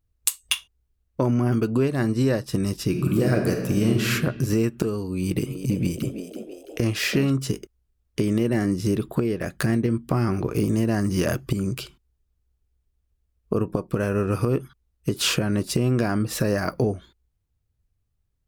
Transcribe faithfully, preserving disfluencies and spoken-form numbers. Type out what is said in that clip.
Omwambi gw'erangi ya kinekye guri ahagati y'ensha zetoroire ibiri. Ensha enkye eine erangi erikwera kandi empango eine erangi ya pinki. Orupapura ruriho ekishushani ky'engambisa ya O.